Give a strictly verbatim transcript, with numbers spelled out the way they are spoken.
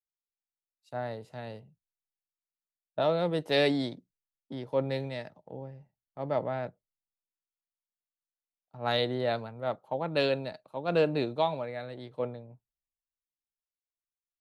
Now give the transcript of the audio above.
ใช่ใช่แล้วก็ไปเจออีกอีกคนหนึ่งเนี่ยโอ๊ยเขาแบบว่าอะไรดีอะเหมือนแบบเขาก็เดินเนี่ยเขาก็เดินถือกล้องเหมือนกันเลยอีกคนหนึ่ง